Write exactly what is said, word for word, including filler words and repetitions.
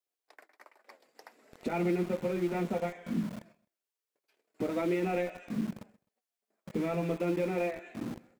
चार महिन्यानंतर परत विधानसभा आहे, परत आम्ही येणार आहे, तुम्हाला मतदान देणार आहे.